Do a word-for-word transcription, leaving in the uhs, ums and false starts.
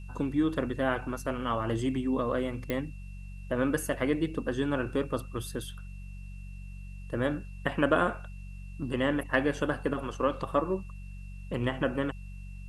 الكمبيوتر بتاعك مثلا او على جي بي يو او ايا كان. تمام، بس الحاجات دي بتبقى جنرال بيربز بروسيسور. تمام، احنا بقى بنعمل حاجه شبه كده في مشروع التخرج، ان احنا بنعمل